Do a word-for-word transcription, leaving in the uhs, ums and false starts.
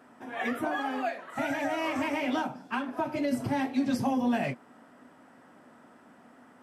It's alright. Hey, hey, hey, hey, hey, look. I'm fucking this cat. You just hold the leg.